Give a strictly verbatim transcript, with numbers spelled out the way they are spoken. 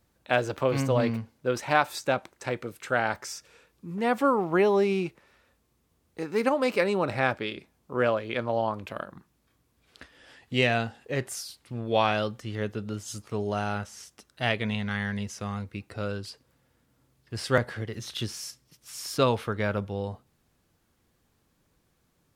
as opposed mm-hmm. to like those half step type of tracks. Never really, they don't make anyone happy really in the long term. Yeah, it's wild to hear that this is the last Agony and Irony song, because this record is just so forgettable.